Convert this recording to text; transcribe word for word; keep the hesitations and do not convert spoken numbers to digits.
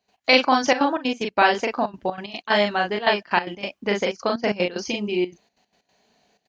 El consejo municipal se compone, además del alcalde, de seis consejeros individuales.